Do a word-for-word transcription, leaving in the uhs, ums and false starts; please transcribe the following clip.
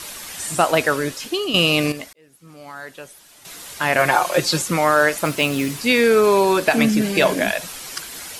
But like a routine is more just, I don't know, it's just more something you do that makes mm-hmm. you feel good.